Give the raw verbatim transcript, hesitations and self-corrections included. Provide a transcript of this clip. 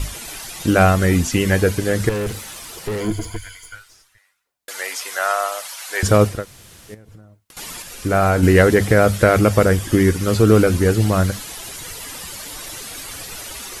La medicina, ya tendrían que ver eh, especialistas en medicina de esa otra interna. La ley habría que adaptarla para incluir no solo las vidas humanas,